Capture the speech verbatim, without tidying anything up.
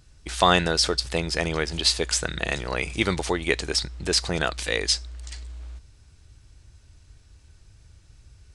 you find those sorts of things anyways and just fix them manually, even before you get to this, this cleanup phase.